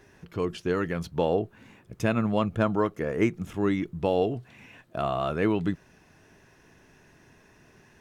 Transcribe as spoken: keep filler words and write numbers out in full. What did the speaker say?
coach there against Bow. ten and one Pembroke, eight and three Bow. Uh, they will be